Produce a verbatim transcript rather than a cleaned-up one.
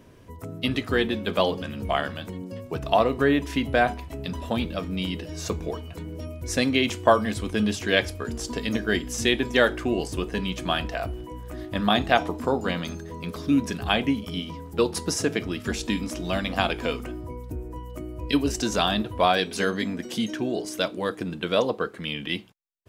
Integrated development environment with auto-graded feedback and point-of-need support. Cengage partners with industry experts to integrate state-of-the-art tools within each MindTap. And MindTapper programming includes an I D E built specifically for students learning how to code. It was designed by observing the key tools that work in the developer community